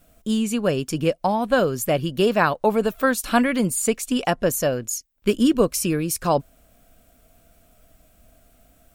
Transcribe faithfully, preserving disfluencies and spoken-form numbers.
easy way to get all those that he gave out over the first one hundred sixty episodes. The ebook series called